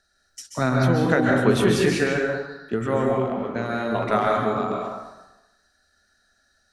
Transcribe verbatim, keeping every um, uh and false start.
啊，就我感觉回去其实，比如说我我跟老张和